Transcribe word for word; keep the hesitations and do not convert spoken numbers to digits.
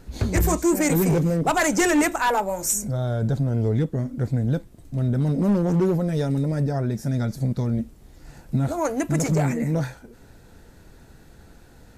il faut tout vérifier ba pare jël lépp à l'avance. waaw def nañ loolu yëpp def nañ lépp man de man non non wax dëgg fa nekk yàlla man damaa jaaxle léegi Sénégal si fu mu toll nii. ndax ñëpp ci jaaxle ndax